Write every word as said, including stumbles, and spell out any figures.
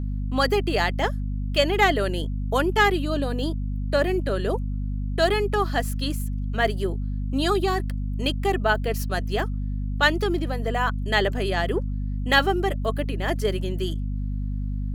మొదటి ఆట కెనడాలోని ఒంటారియోలోని టొరంటోలో Toronto Huskies మరియు న్యూయార్క్ నిక్కర్ బాకర్స్ మధ్య పంతొమ్మిది వందల నలభై ఆరు నవంబర్ ఒకటిన జరిగింది.